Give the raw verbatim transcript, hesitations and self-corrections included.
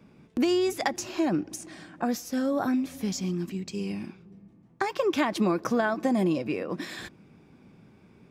These attempts are so unfitting of you, dear. I can catch more clout than any of you.